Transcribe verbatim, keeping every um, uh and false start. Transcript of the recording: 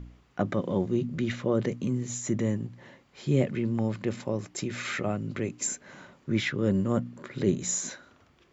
About a week before the incident, he had removed the faulty front brakes, which were not replaced.